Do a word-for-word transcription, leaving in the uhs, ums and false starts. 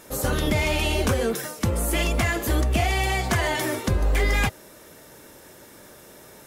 Someday we'll sit down together.